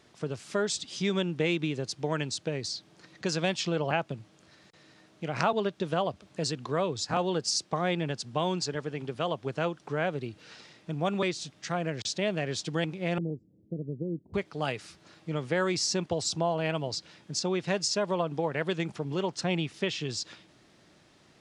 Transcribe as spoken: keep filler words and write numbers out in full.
for the first human baby that's born in space, because eventually it'll happen. You know, how will it develop as it grows? How will its spine and its bones and everything develop without gravity? And one way to try and understand that is to bring animals that have a very quick life, you know, very simple, small animals. And so we've had several on board, everything from little tiny fishes